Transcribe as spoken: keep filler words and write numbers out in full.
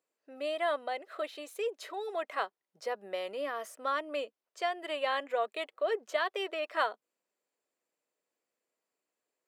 मेरा मन खुशी से झूम उठा जब मैंने आसमान में चंद्रयान रॉकेट को जाते देखा।